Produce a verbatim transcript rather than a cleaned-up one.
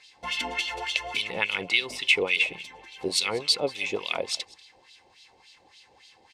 In an ideal situation, the zones are visualized.